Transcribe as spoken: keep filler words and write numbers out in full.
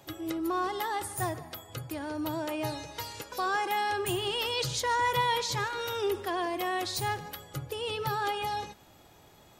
विमला सत्यमय परमेश्वर शंकर शक्तिमय।